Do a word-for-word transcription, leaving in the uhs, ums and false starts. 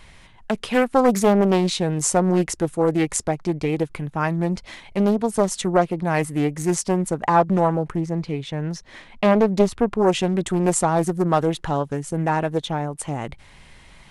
A careful examination some weeks before the expected date of confinement enables us to recognize the existence of abnormal presentations and of disproportion between the size of the mother's pelvis and that of the child's head.